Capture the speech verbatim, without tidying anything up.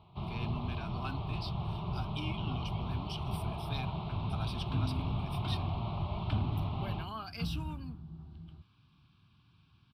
que he enumerado antes y los podemos ofrecer a las escuelas que lo precisen. Bueno, es un